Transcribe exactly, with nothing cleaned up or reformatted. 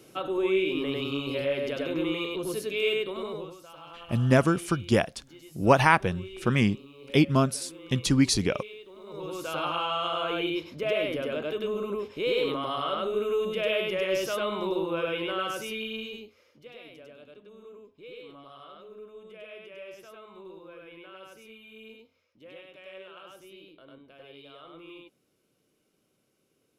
And never forget what happened for me eight months and two weeks ago.